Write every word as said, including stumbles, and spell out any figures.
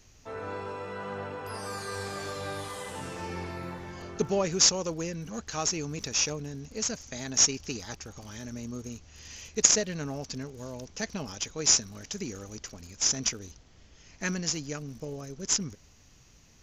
The Boy Who Saw the Wind, or Kazuomita Shonen, is a fantasy theatrical anime movie. It's set in an alternate world, technologically similar to the early twentieth century. Emon is a young boy with some